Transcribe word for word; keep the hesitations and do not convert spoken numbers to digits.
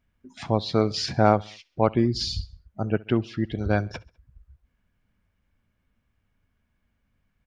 Fossils have bodies under two feet in length.